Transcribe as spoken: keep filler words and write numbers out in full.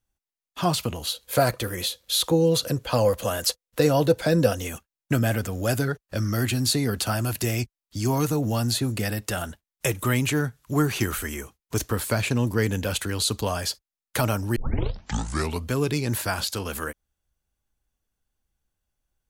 Hospitals, factories, schools, and power plants, they all depend on you. No matter the weather, emergency, or time of day, you're the ones who get it done. At Grainger, we're here for you with professional-grade industrial supplies. Count on re- availability and fast delivery.